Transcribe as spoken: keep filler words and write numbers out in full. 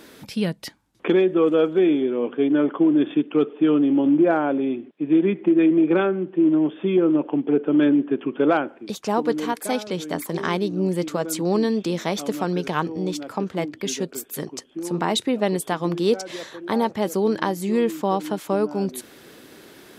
Tiet. Credo davvero che in alcune situazioni mondiali i diritti dei migranti non siano completamente tutelati. Ich glaube tatsächlich, dass in einigen Situationen die Rechte von Migranten nicht komplett geschützt sind. Zum Beispiel, wenn es darum geht, einer Person Asyl vor Verfolgung zu